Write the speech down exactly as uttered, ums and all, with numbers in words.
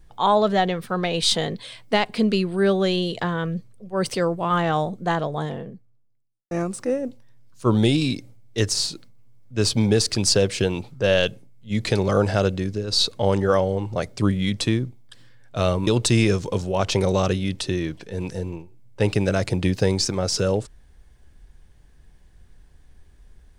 all of that information, that can be really um, worth your while, that alone. Sounds good. For me, it's this misconception that you can learn how to do this on your own, like through YouTube. Um, guilty of, of watching a lot of YouTube and, and thinking that I can do things to myself.